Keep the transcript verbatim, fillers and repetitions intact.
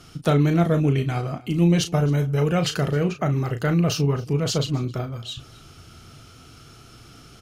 totalment arremolinada i només permet veure els carreus emmarcant les obertures esmentades.